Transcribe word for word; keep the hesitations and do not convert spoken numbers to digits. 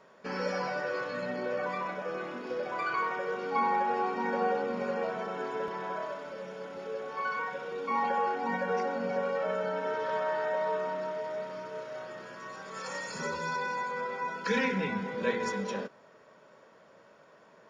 Good evening, ladies and gentlemen.